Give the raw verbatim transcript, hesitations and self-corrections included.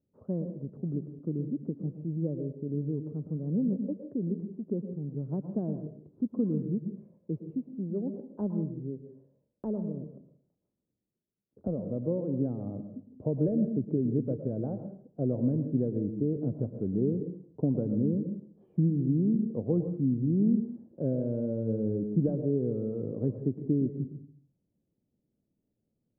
frais de troubles psychologiques que son suivi avait été levé au printemps dernier, mais est-ce que l'explication du ratage psychologique est suffisante à vos yeux? Alors, bon. Alors, d'abord, il y a un problème, c'est qu'il est passé à l'acte alors même qu'il avait été interpellé, condamné, suivi, resuivi, euh, qu'il avait euh, respecté tout.